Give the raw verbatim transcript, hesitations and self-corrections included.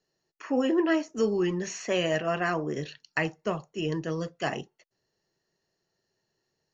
Pwy wnaeth ddwyn y sêr o'r awyr a'i dodi yn dy lygaid?